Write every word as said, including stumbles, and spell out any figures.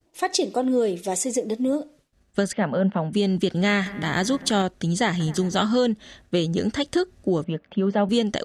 phát triển con người và xây dựng đất nước. Vâng, cảm ơn phóng viên Việt Nga đã giúp cho thính giả hình dung rõ hơn về những thách thức của việc thiếu giáo viên tại